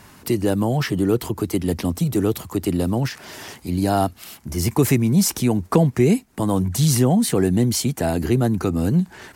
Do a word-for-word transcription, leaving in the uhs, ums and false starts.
côté de la Manche et de l'autre côté de l'Atlantique, de l'autre côté de la Manche, il y a des écoféministes qui ont campé pendant dix ans sur le même site à Agreement Common